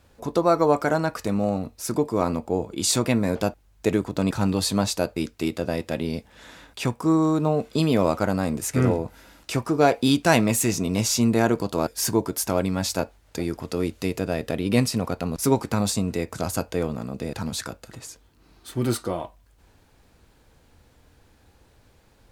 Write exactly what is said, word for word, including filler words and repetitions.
言葉がわからなくてもすごくあのこう一生懸命歌ってることに感動しましたって言っていただいたり、曲の意味はわからないんですけど、うん、曲が言いたいメッセージに熱心であることはすごく伝わりましたということを言っていただいたり、現地の方もすごく楽しんでくださったようなので楽しかったです。そうですか。